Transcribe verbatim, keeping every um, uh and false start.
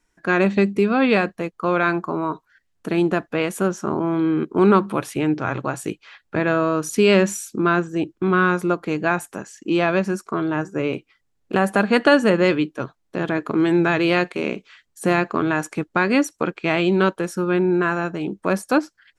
Sacar efectivo ya te cobran como treinta pesos o un uno por ciento, algo así, pero sí es más, di- más lo que gastas y a veces con las de las tarjetas de débito, te recomendaría que sea con las que pagues porque ahí no te suben nada de impuestos